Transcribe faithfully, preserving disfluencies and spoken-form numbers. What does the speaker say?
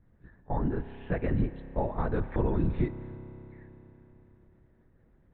on the second hit or other following hit.